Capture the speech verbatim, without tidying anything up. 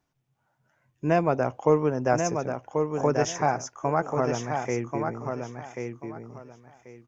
نه مادر قربون دستتون، خودش هست، کمک حالمه خیر ببینید.